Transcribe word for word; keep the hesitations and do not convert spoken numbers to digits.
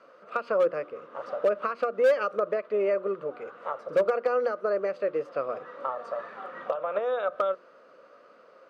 ফাঁসা হয়ে থাকে, ওই ফাঁসা দিয়ে আপনার ব্যাকটেরিয়াগুলো ঢোকে, ঢোকার কারণে আপনার এই ম্যাস্টাইটিসটা হয়। আচ্ছা, তার মানে আপনার